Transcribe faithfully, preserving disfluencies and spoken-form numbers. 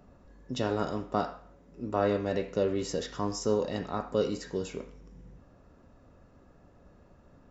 Jalan Empat, Biomedical Research Council and Upper East Coast Road